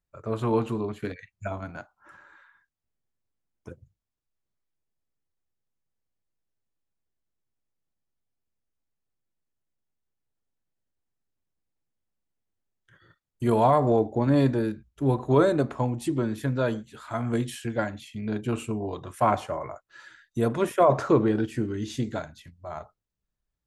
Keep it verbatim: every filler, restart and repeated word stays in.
都是我主动去联系他们的。对，有啊，我国内的我国内的朋友基本现在还维持感情的，就是我的发小了，也不需要特别的去维系感情吧。